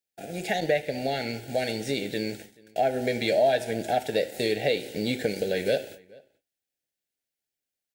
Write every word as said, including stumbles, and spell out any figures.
You came back and won one N Z, and I remember your eyes when after that third heat, and you couldn't believe it.